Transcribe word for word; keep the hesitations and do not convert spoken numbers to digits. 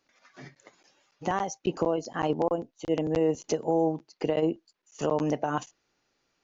That's because I want to remove the old grout from the bathroom.